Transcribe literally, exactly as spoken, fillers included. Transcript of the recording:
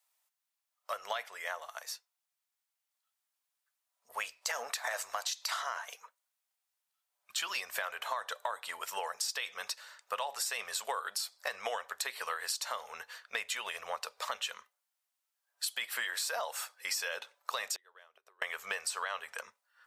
Unlikely allies. We don't have much time. Julian found it hard to argue with Lauren's statement, but all the same his words, and more in particular his tone, made Julian want to punch him. Speak for yourself, he said, glancing around at the ring of men surrounding them.